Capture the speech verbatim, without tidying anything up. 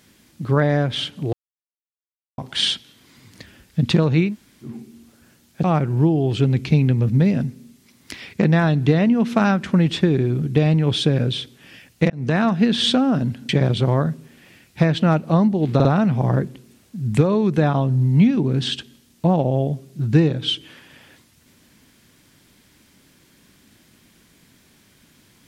grass walks until he God rules in the kingdom of men. And now in Daniel five twenty-two, Daniel says, "And thou his son, Belshazzar, hast not humbled thine heart, though thou knewest all this."